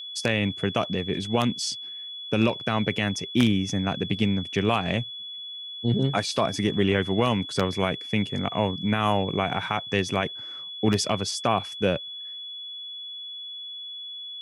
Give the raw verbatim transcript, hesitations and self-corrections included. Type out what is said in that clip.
staying productive. It was once the lockdown began to ease in like the beginning of July, mm-hmm. I started to get really overwhelmed because I was like thinking like, oh, now like I had, there's like all this other stuff that